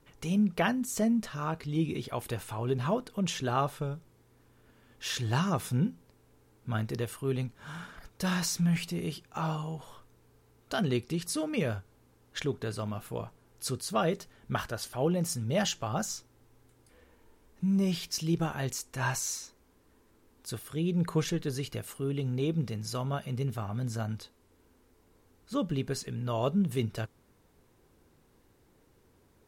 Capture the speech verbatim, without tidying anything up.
Den ganzen Tag liege ich auf der faulen Haut und schlafe. »Schlafen?« meinte der Frühling. »Das möchte ich auch.« »Dann leg dich zu mir«, schlug der Sommer vor. »Zu zweit macht das Faulenzen mehr Spaß?« »Nichts lieber als das.« Zufrieden kuschelte sich der Frühling neben den Sommer in den warmen Sand. So blieb es im Norden Winter.